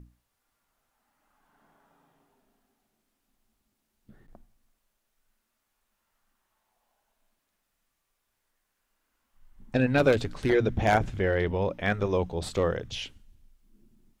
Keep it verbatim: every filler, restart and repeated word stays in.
and another to clear the path variable and the local storage.